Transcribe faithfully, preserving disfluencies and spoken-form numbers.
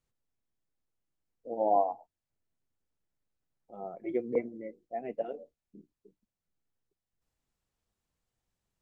Wow. Ờ, đi trong đêm đến sáng ngày tới.